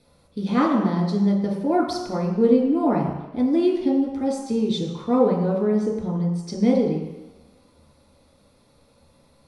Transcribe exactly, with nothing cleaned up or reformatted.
He had imagined that the Forbes party would ignore it and leave him the prestige of crowing over his opponent's timidity.